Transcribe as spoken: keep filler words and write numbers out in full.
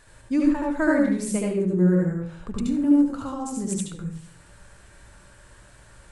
You have heard you say of the murder, but do you know the cause, Mister Booth?